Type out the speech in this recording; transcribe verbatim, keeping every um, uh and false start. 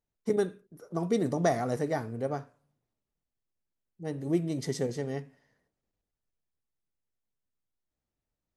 ที่มันน้องปีหนึ่งต้องแบกอะไรสักอย่างหนึ่งได้ปะมันวิ่งยิงเฉยๆใช่ไหม